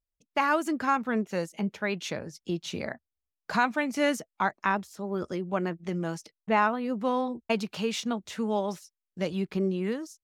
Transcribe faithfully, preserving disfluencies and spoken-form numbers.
thousand conferences and trade shows each year. Conferences are absolutely one of the most valuable educational tools that you can use